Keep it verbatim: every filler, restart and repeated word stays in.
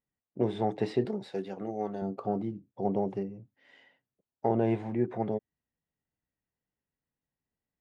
Nos antécédents, c'est-à-dire nous, on a grandi pendant des on a évolué pendant